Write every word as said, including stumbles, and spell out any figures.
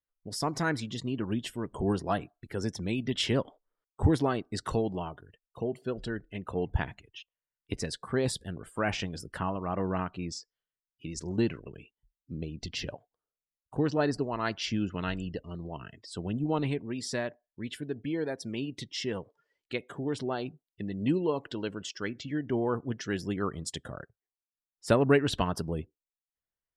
Well, sometimes you just need to reach for a Coors Light because it's made to chill. Coors Light is cold lagered, cold filtered, and cold packaged. It's as crisp and refreshing as the Colorado Rockies. It is literally made to chill. Coors Light is the one I choose when I need to unwind. So when you want to hit reset, reach for the beer that's made to chill. Get Coors Light in the new look delivered straight to your door with Drizzly or Instacart. Celebrate responsibly.